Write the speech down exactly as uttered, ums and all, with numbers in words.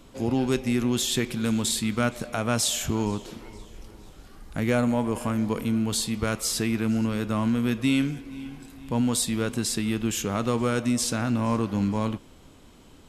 غروب دیروز شکل مصیبت عوض شد. اگر ما بخوایم با این مصیبت سیرمون رو ادامه بدیم، با مصیبت سید الشهدا باید این صحنه ها رو دنبال